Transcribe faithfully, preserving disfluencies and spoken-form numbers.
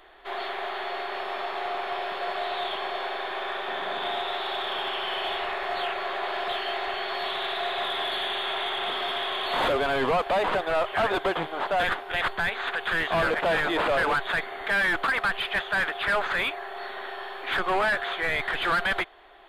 So we're going to be right base, I'm going to over the bridges and start. Left, left base for two zero two one, so go pretty much just over Chelsea, Sugar Works, yeah, because you remember